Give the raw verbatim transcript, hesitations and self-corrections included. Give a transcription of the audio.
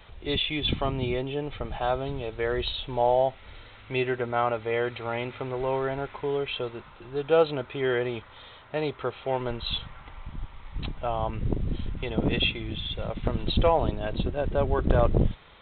issues from the engine from having a very small metered amount of air drain from the lower intercooler, so that there doesn't appear any any performance um, you know issues uh, from installing that. So that that worked out